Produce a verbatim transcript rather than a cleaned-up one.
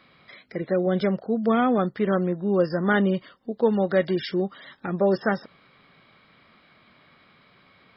katika uwanja mkubwa wa mpira wa miguu wa zamani huko Mogadishu ambao sasa